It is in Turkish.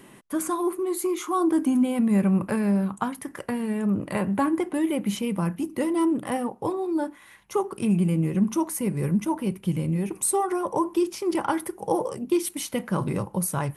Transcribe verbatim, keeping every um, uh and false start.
Tasavvuf müziği şu anda dinleyemiyorum. Eee, artık eee, e, bende böyle bir şey var. Bir dönem e, onunla çok ilgileniyorum, çok seviyorum, çok etkileniyorum. Sonra o geçince artık o geçmişte kalıyor o sayfa.